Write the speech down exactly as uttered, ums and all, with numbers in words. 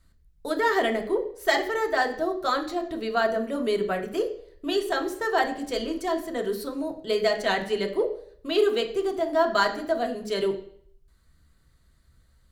ఉదాహరణకు, సరఫరాదారుతో కాంట్రాక్టు వివాదంలో మీరు పడితే, మీ సంస్థ వారికి చెల్లించాల్సిన రుసుము లేదా ఛార్జీలకు మీరు వ్యక్తిగతంగా బాధ్యత వహించరు.